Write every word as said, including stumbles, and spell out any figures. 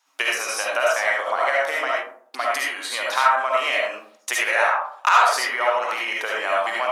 business and that thing, but I got to pay my, my dues, you know, time and money in to get it out. Obviously, we all want to be, the, you know, we want